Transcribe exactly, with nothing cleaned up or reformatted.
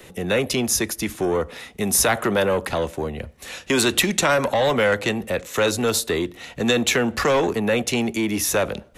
in nineteen sixty-four in Sacramento, California. He was a two-time All-American at Fresno State and then turned pro in nineteen eighty-seven.